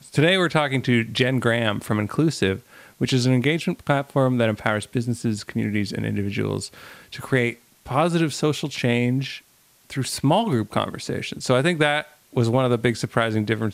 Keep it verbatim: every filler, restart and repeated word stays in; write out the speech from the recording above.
Today we're talking to Jen Graham from Inclusive, which is an engagement platform that empowers businesses, communities, and individuals to create positive social change through small group conversations. So I think that was one of the big surprising difference